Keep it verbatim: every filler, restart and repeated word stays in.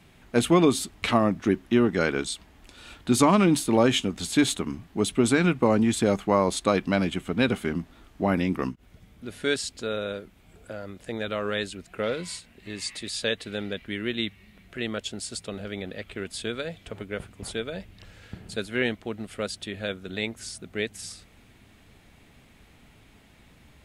as well as current drip irrigators. Design and installation of the system was presented by New South Wales State Manager for Netafim, Wayne Ingram. The first uh, um, thing that I raised with growers is to say to them that we really pretty much insist on having an accurate survey, topographical survey. So it's very important for us to have the lengths, the breadths,